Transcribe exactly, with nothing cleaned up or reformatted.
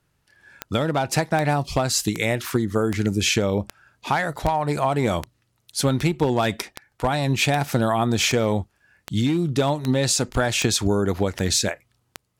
Learn about Tech Night Owl Plus, the ad-free version of the show, higher quality audio. So when people like Brian Chaffin are on the show, you don't miss a precious word of what they say.